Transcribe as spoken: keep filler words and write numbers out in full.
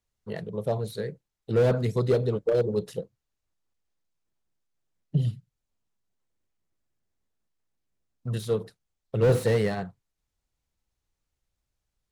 يعني ما فاهم ازاي، اللي هو يا ابني خد يا ابني الموبايل وبتر. بالظبط. اللي هو ازاي يعني.